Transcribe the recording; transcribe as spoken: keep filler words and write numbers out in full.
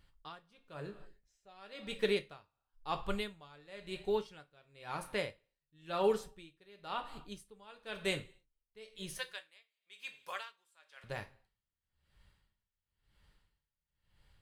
अज्जकल सारे विक्रेता अपने मालै दी घोशना करने आस्तै लाउडस्पीकरें दा इस्तेमाल करदे न ते इस कन्नै मिगी बड़ा गुस्सा चढ़दा ऐ।